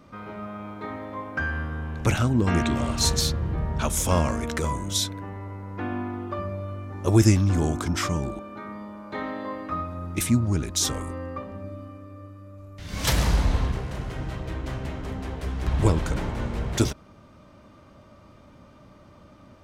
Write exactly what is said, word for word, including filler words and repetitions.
But how long it lasts, how far it goes, are within your control, if you will it so. Welcome